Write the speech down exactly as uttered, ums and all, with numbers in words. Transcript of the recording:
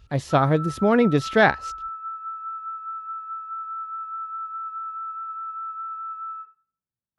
I saw her this morning distressed.